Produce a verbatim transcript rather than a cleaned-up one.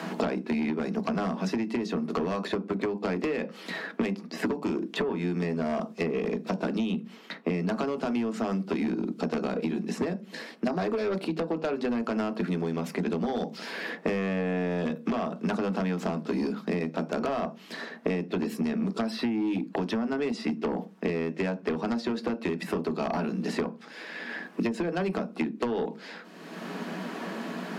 会と言えばいいのかな、ファシリテーションとかワークショップ協会で、まあ、すごく超有名な、えー、方に、えー、中野民夫さんという方がいるんですね。名前ぐらいは聞いたことあるんじゃないかなというふうに思いますけれども、えー、まあ中野民夫さんという、えー、方がえー、っとですね昔こうジョアンナ・メイシーと、えー、出会ってお話をしたっていうエピソードがあるんですよ。でそれは何かっていうと、